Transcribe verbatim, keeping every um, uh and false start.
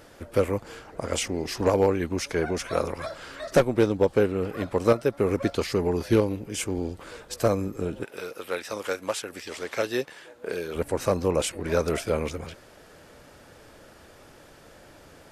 el perro haga su, su labor y busque, busque la droga. Está cumpliendo un papel importante, pero repito, su evolución y su están eh, realizando cada vez más servicios de calle, eh, reforzando la seguridad de los ciudadanos de Madrid.